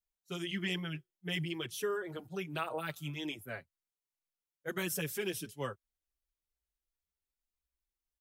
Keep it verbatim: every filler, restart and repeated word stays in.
so that you may, may be mature and complete, not lacking anything. Everybody say, finish its work.